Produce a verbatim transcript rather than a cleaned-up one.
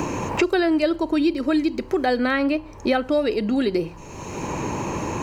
cukalel ngel koko yiɗi hollidde puɗɗal nangue yaltowo e duule ɗe